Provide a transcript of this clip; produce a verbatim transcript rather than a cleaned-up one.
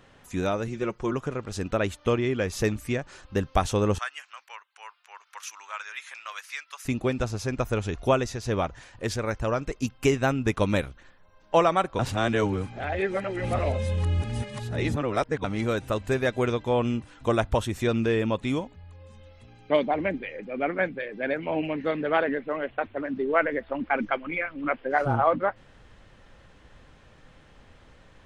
ciudades y de los pueblos que representa la historia y la esencia del paso de los años, ¿no? Por, por, por, por su lugar de origen. Novecientos cincuenta sesenta cero seis. ¿Cuál es ese bar, ese restaurante y qué dan de comer? Hola, Marcos. Ahí, bueno, hermano. Ahí, bueno, amigo, ¿está usted de acuerdo con, con la exposición de motivos? Totalmente, totalmente. Tenemos un montón de bares que son exactamente iguales, que son calcamonías, unas pegadas a otras.